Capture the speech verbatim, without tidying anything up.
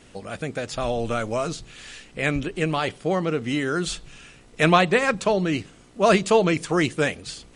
I think that's how old I was, and in my formative years. And my dad told me, well, he told me three things.